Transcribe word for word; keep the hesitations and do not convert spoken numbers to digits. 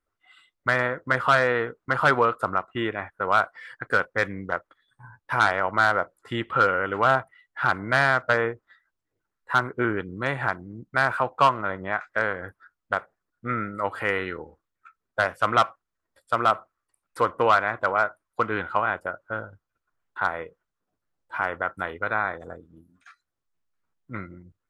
ไม่ไม่ค่อยไม่ค่อยเวิร์กสำหรับพี่นะแต่ว่าถ้าเกิดเป็นแบบถ่ายออกมาแบบทีเผลอหรือว่าหันหน้าไปทางอื่นไม่หันหน้าเข้ากล้องอะไรเงี้ยเออแบบอืมโอเคอยู่แต่สำหรับสำหรับส่วนตัวนะแต่ว่าคนอื่นเขาอาจจะเออถ่ายถ่ายแบบไหนก็ได้อะไรอย่างนี้อืม